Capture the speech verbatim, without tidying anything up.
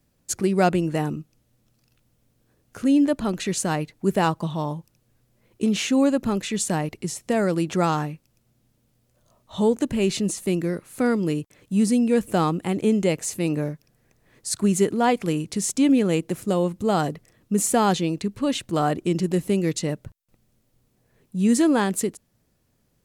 rubbing them. Clean the puncture site with alcohol. Ensure the puncture site is thoroughly dry. Hold the patient's finger firmly using your thumb and index finger. Squeeze it lightly to stimulate the flow of blood, massaging to push blood into the fingertip. Use a lancet